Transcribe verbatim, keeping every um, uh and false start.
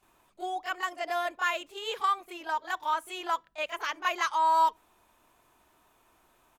กูกำลังจะเดินไปที่ห้องซีล็อกแล้วขอซีล็อกเอกสารใบลาออก